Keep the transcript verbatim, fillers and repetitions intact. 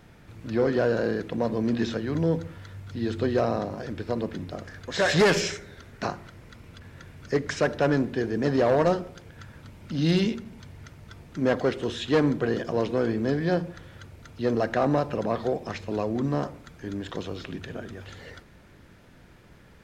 Yo ya he tomado mi desayuno y estoy ya empezando a pintar. O sea, siesta. Exactamente de media hora y me acuesto siempre a las nueve y media y en la cama trabajo hasta la una en mis cosas literarias.